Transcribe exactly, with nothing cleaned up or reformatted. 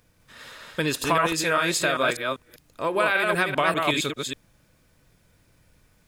When there's parties, you know, I used to have like, oh, well, I didn't even have barbecues. So